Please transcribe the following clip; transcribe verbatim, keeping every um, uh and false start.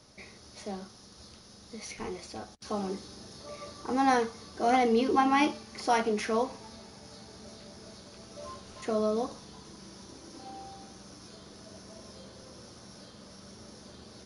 So, this kind of sucks. Hold on. I'm gonna go ahead and mute my mic so I can troll. Troll a little.